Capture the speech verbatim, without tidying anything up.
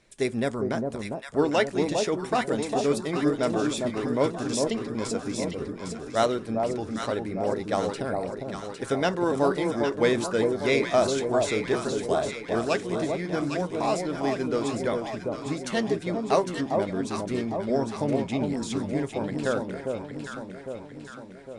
they've never met them. We're likely to show preference for those in-group members who promote the distinctiveness of the in-group, rather than people who try to be more egalitarian. If a member of our in-group waves the "Yay Us, We're So Different" flag, we're likely to view them more positively than those who don't. We tend to view out-group members as being more homogeneous or uniform in character.